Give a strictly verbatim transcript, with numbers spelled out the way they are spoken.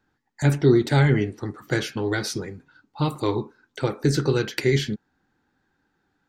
After retiring from professional wrestling, Poffo taught physical education.